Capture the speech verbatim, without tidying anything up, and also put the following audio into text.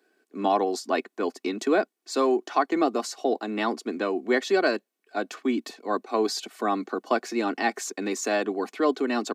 models like built into it. So talking about this whole announcement though, we actually got a, a tweet or a post from Perplexity on X, and they said, we're thrilled to announce a